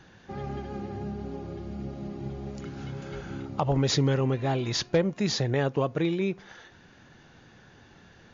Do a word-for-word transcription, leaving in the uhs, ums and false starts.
Από μεσημέρο Μεγάλης Πέμπτης, εννέα του Απρίλη,